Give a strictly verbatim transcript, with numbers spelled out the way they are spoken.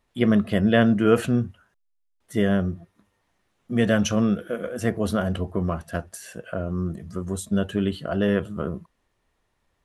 jemanden kennenlernen dürfen, der mir dann schon, äh, sehr großen Eindruck gemacht hat. Ähm, wir wussten natürlich alle, w